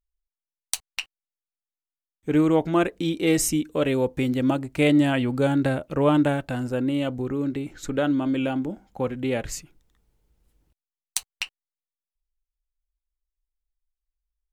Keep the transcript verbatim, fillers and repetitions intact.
Riwruok mar E A C oriwo pinje mag Kenya, Uganda, Rwanda, Tanzania, Burundi, Sudan ma milambo kod D R C.